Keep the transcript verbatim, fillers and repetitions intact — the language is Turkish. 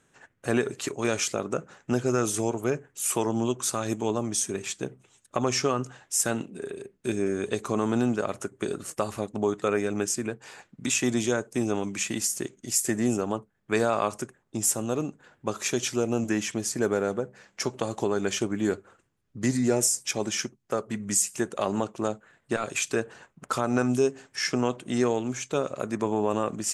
Hele ki o yaşlarda ne kadar zor ve sorumluluk sahibi olan bir süreçti. Ama şu an sen e, e, ekonominin de artık bir- daha farklı boyutlara gelmesiyle bir şey rica ettiğin zaman, bir şey iste, istediğin zaman veya artık insanların bakış açılarının değişmesiyle beraber çok daha kolaylaşabiliyor. Bir yaz çalışıp da bir bisiklet almakla, ya işte karnemde şu not iyi olmuş da hadi baba bana bisiklet